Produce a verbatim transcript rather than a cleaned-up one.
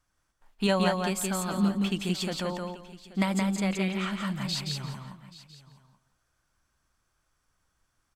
여호와께서 높이 계셔도 낮은 자를 하강하시며